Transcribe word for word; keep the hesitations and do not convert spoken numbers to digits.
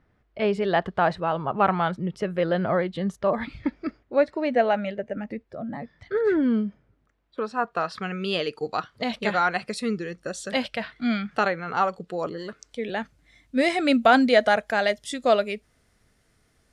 Ei sillä, että tämä olisi valma, varmaan nyt se villain origin story. Voit kuvitella, miltä tämä tyttö on näyttänyt. Mm. Sulla saattaa olla sellainen mielikuva, ehkä. Joka on ehkä syntynyt tässä ehkä. Mm. tarinan alkupuolilla. Kyllä. Myöhemmin bandia tarkkailleet psykologit